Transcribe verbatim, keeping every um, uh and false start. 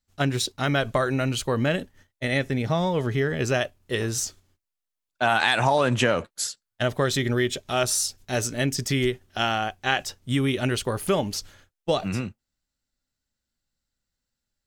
under, I'm at Barton underscore Minute, and Anthony Hall over here is at is uh, at Hall and Jokes. And of course, you can reach us as an entity uh, at U E underscore films. But mm-hmm.